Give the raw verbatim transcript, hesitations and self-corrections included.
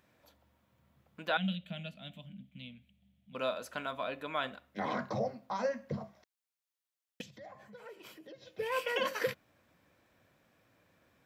Und der andere kann das einfach entnehmen. Oder es kann einfach allgemein. Ja, komm, Alter! Ich sterbe! Ich sterbe!